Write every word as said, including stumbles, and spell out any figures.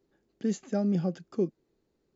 Please tell me how to cook